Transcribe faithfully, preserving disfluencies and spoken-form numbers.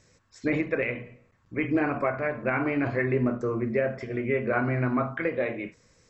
ಸ್ನೇಹಿತರೆ, ವಿಜ್ಞಾನ ಪಾಠ ಗ್ರಾಮೀಣ ಹಳ್ಳಿ ಮತ್ತು ವಿದ್ಯಾರ್ಥಿಗಳಿಗೆ, ಗ್ರಾಮೀಣ ಮಕ್ಕಳಿಗಾಗಿ